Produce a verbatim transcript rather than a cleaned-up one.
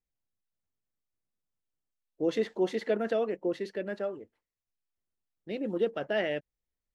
कोशिश कोशिश करना चाहोगे? कोशिश करना चाहोगे? नहीं नहीं, मुझे पता है